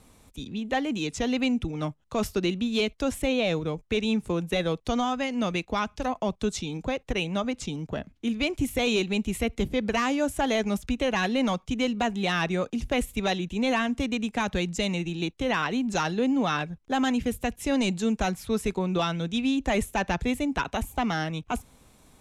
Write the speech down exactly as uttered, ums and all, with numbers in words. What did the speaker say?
dalle dieci alle ventuno. Costo del biglietto sei euro. Per info zero otto nove nove quattro otto cinque tre nove cinque. Il ventisei e il ventisette febbraio Salerno ospiterà le Notti del Bagliario, il festival itinerante dedicato ai generi letterari giallo e noir. La manifestazione, giunta al suo secondo anno di vita, è stata presentata stamani.